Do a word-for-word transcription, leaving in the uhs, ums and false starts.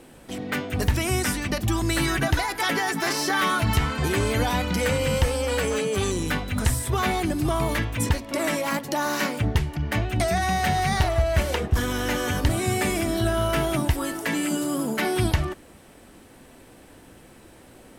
The things you that do me, you that make I just the shout. Here I day, cause one the more to the day I die. Hey, I'm in love with you.